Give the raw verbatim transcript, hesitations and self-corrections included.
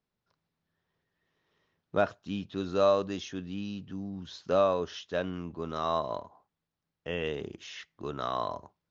وقتی تو زاده شدی دوست داشتن گناه، عشق گناه.